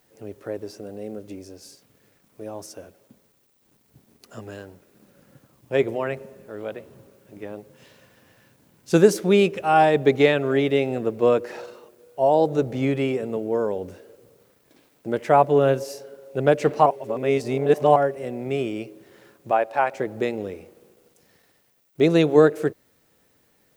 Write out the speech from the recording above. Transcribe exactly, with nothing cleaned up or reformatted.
And we pray this in the name of Jesus. We all said, amen. Hey, good morning, everybody, again. So this week I began reading the book, All the Beauty in the World. The Metropolis, the Metropolitan Amazing Art in Me by Patrick Bingley. Bingley worked for